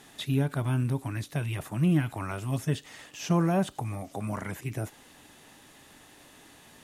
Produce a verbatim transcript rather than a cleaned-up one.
así acabando con esta diafonía, con las voces solas como, como recitación.